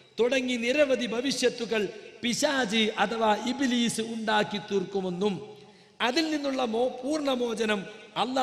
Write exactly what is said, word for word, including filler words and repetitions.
തുടങ്ങി നിരവധി ഭവിഷ്യത്തുകൾ പിശാച് അഥവാ ഇബ്ലീസ് ഉണ്ടാക്കി തീർക്കുമെന്നും അതിൽ നിന്നുള്ള പൂർണ്ണമോചനം അല്ലാഹു